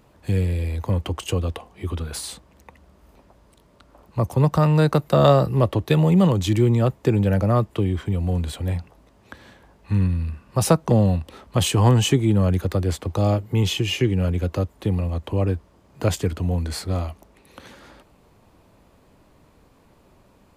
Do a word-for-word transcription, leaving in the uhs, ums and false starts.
えー、この特徴だということです。まあ、この考え方、まあ、とても今の時流に合ってるんじゃないかなというふうに思うんですよね。うんまあ、昨今、まあ、資本主義の在り方ですとか民主主義の在り方っていうものが問われ出していると思うんですが、